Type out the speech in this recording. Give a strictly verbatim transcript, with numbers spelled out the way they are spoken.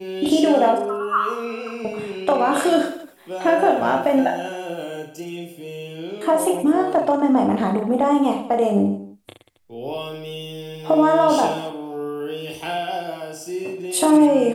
ที่ดูแล้วแต่ว่าคือถ้าเกิดว่าเป็นแบบคลาสสิกมากแต่ตัวใหม่ๆมันหาดูไม่ได้ไงประเด็นเพราะว่าเราแบบใช่